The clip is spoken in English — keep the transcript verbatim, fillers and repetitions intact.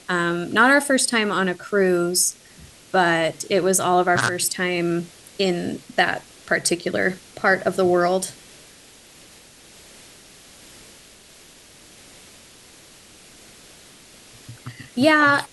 Um, not our first time on a cruise, but it was all of our first time in that particular part of the world. Yeah,